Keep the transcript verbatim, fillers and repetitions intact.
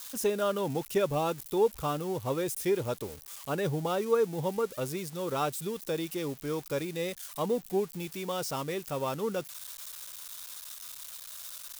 સેનાનો મુખ્ય ભાગ તોપખાનું હવે સ્થિર હતું અને હુમાયુએ મુહમ્મદ અઝીઝનો રાજદૂત તરીકે ઉપયોગ કરીને અમુક કૂટનીતિમાં સામેલ થવાનું નક્કી કર્યું.